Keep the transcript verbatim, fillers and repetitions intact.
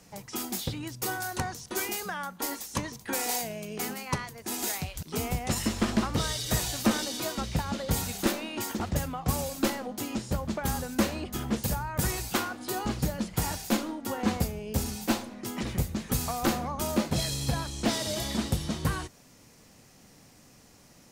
She's gonna scream out, this is great. Oh my god, this is great. Yeah, I might mess around and get my college degree. I bet my old man will be so proud of me. I'm sorry, Pops, you'll just have to wait. Oh, yes, I said it. I